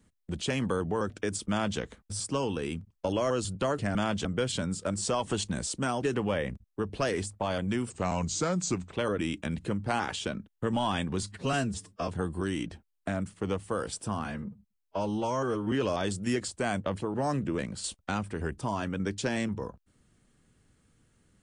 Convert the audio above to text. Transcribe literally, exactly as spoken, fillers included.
The chamber worked its magic. Slowly, Alara's dark ambitions and selfishness melted away, replaced by a newfound sense of clarity and compassion. Her mind was cleansed of her greed, and for the first time, Alara realized the extent of her wrongdoings. After her time in the chamber,